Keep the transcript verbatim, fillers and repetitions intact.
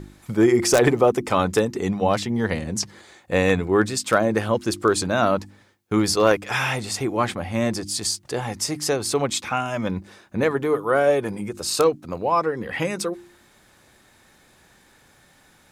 excited about the content in washing your hands, and we're just trying to help this person out who's like, ah, I just hate washing my hands. It's just, ah, it takes so much time, and I never do it right, and you get the soap and the water, and your hands are...